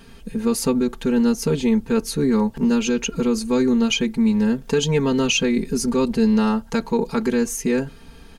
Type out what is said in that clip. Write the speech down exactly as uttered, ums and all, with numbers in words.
w osoby, które na co dzień pracują na rzecz rozwoju naszej gminy. Też nie ma naszej zgody na taką agresję.